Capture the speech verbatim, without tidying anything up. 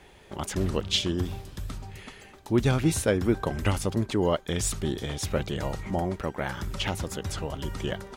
我曾我知กูยาวิสัยวิกงรอสต้องจัว เอส บี เอส Radio มองโปรแกรมชาติสุดทั่วลิเดีย